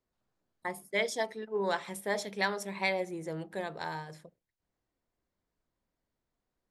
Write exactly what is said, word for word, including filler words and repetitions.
حاساه شكله حاساه شكلها مسرحية لذيذة، ممكن ابقى اتفرج.